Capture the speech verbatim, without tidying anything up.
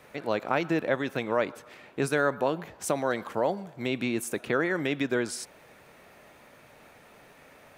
Like, I did everything right. Is there a bug somewhere in Chrome? Maybe it's the carrier. Maybe there's